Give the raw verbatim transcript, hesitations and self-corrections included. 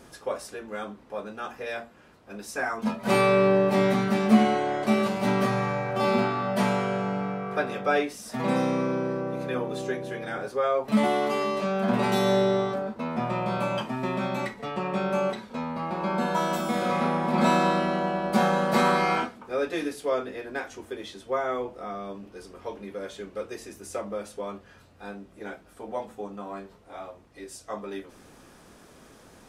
It's quite a slim round by the nut here, and the sound, plenty of bass. You can hear all the strings ringing out as well. Now they do this one in a natural finish as well. Um, there's a mahogany version, but this is the Sunburst one, and you know, for one four nine, um, it's unbelievable.